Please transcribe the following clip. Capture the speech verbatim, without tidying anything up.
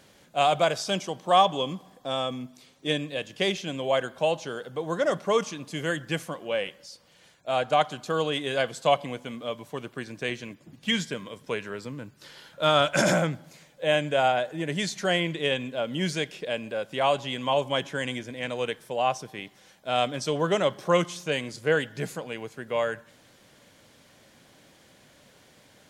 uh, about a central problem um, in education and the wider culture, but we're going to approach it in two very different ways. Uh, Doctor Turley, I was talking with him uh, before the presentation, accused him of plagiarism, and uh, and uh, you know he's trained in uh, music and uh, theology, and all of my training is in analytic philosophy, um, and so we're going to approach things very differently with regard